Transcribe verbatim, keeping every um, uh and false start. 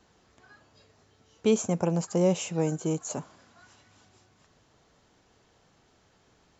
песня про настоящего индейца